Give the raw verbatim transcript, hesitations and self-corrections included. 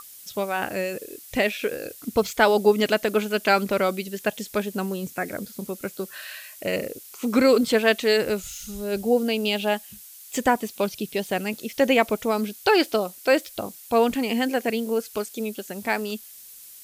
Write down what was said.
słowa y, też y, powstało głównie dlatego, że zaczęłam to robić. Wystarczy spojrzeć na mój Instagram. To są po prostu y, w gruncie rzeczy, w głównej mierze cytaty z polskich piosenek i wtedy ja poczułam, że to jest to, to jest to. Połączenie handletteringu z polskimi piosenkami